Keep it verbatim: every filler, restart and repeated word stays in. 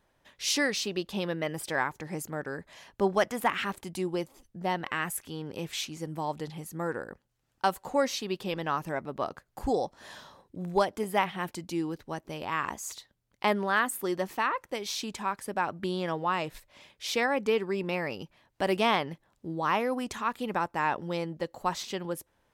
Sure, she became a minister after his murder, but what does that have to do with them asking if she's involved in his murder? Of course, she became an author of a book. Cool. What does that have to do with what they asked? And lastly, the fact that she talks about being a wife. Shara did remarry, but again, why are we talking about that when the question was